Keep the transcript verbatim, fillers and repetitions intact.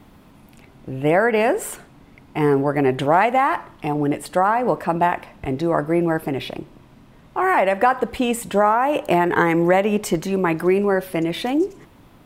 There it is. And we're going to dry that, and when it's dry, we'll come back and do our greenware finishing. All right, I've got the piece dry, and I'm ready to do my greenware finishing.